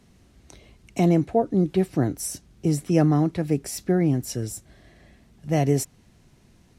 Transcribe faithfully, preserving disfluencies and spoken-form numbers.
An important difference is the amount of experiences, that is,